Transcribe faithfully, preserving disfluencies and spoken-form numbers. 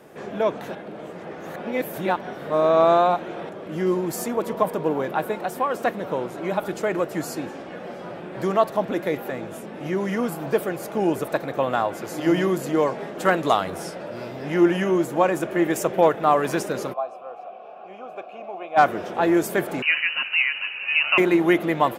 Look, yeah. uh, you see what you're comfortable with. I think as far as technicals, you have to trade what you see. Do not complicate things. You use different schools of technical analysis. You use your trend lines. You'll use what is the previous support, now resistance, and vice versa. You use the key moving average. I use fifty. Daily, weekly, monthly.